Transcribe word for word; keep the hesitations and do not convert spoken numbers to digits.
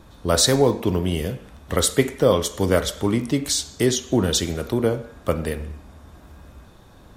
La seua autonomia respecte als poders polítics és una assignatura pendent.